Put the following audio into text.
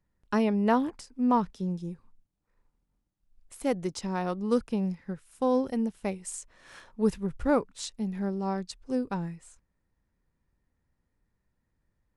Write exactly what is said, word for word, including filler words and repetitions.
"I am not mocking you," said the child, looking her full in the face, with reproach in her large blue eyes.